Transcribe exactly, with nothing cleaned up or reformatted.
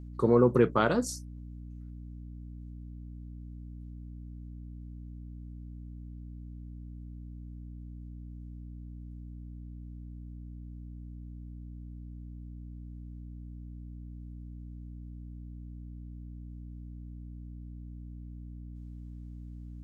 ¿Cómo lo preparas?